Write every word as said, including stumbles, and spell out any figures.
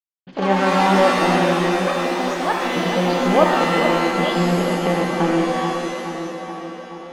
Я вважаю, вот,